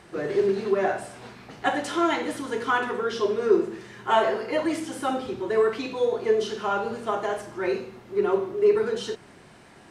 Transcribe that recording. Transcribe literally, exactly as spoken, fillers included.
But in the U S At the time, this was a controversial move, uh, at least to some people. There were people in Chicago who thought that's great, you know, neighborhoods should